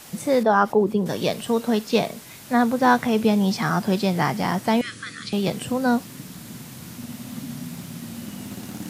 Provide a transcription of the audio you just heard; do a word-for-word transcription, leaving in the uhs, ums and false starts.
每次都要固定的演出推荐。那不知道 K 编你想要推荐大家三月份哪些演出呢？